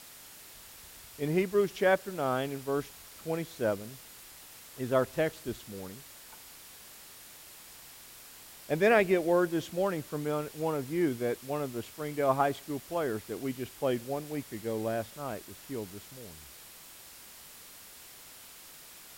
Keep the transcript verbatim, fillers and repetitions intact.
In Hebrews chapter nine, in verse twenty-seven, is our text this morning. And then I get word this morning from one of you that one of the Springdale High School players that we just played one week ago last night was killed this morning.